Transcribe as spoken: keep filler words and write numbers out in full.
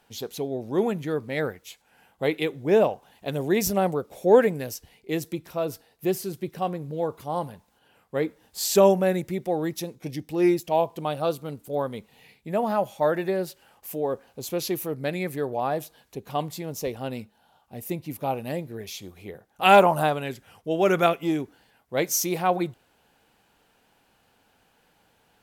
So it will ruin your marriage, right? It will. And the reason I'm recording this is because this is becoming more common, right? So many people reaching, could you please talk to my husband for me? You know how hard it is for, especially for many of your wives, to come to you and say, honey, I think you've got an anger issue here. I don't have an issue. Well, what about you? Right? See how we